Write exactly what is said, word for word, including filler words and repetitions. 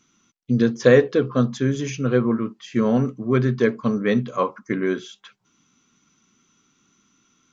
In der Zeit der Französischen Revolution wurde der Konvent aufgelöst.